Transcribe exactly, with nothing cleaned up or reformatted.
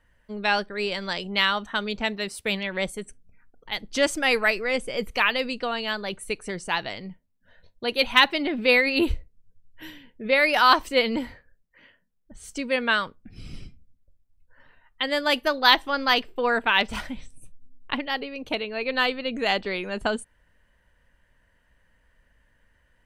Valkyrie, and like now how many times I've sprained my wrist, it's just my right wrist, it's gotta be going on like six or seven. Like it happened very very often, a stupid amount. And then like the left one like four or five times. I'm not even kidding, like I'm not even exaggerating. That's how